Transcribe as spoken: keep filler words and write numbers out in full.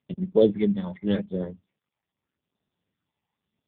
يعني كويس جدا، وطلعت يعني.